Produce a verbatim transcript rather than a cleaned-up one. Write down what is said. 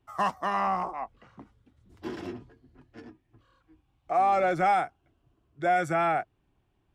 Ha ha! Oh, that's hot. That's hot.